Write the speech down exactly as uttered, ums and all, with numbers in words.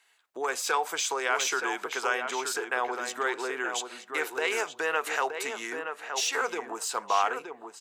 Boy, selfishly, I sure do, because I enjoy sitting down with these great leaders. If they have been of help to you, share them with somebody.